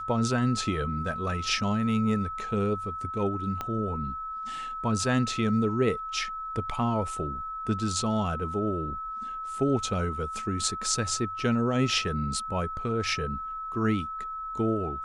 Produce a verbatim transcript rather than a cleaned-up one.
Byzantium that lay shining in the curve of the Golden Horn. Byzantium the rich, the powerful, the desired of all, fought over through successive generations by Persian, Greek, Gaul,